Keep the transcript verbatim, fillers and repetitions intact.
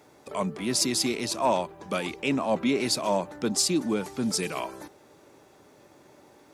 aan B C C S A by n a b s a punt co punt za.